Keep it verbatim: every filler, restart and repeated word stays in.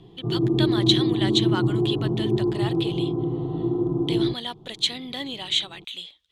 मी फक्त माझ्या मुलाच्या वागणुकीबद्दल तक्रार केली तेव्हा मला प्रचंड निराशा वाटली.